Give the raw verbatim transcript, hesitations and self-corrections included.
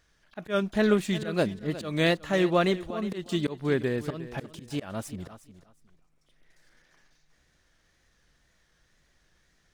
한편 펠로시 의장은 일정에 타이완이 포함될지 여부에 대해선 밝히지 않았습니다.